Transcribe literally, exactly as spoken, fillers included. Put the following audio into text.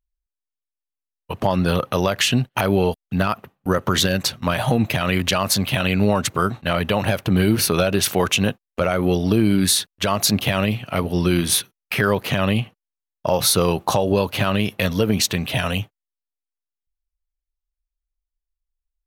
upon the election, I will not represent my home county of Johnson County and Warrensburg. Now, I don't have to move, so that is fortunate, but I will lose Johnson County. I will lose Carroll County, also Caldwell County and Livingston County.